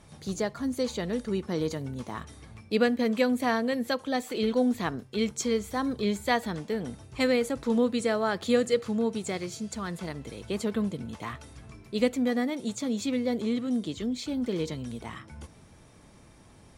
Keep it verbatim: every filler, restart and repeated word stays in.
비자 컨세션을 도입할 예정입니다. 이번 변경 사항은 서클라스 일공삼, 일칠삼, 일사삼 등 해외에서 부모비자와 기여제 부모비자를 신청한 사람들에게 적용됩니다. 이 같은 변화는 이천이십일 년 일 분기 중 시행될 예정입니다.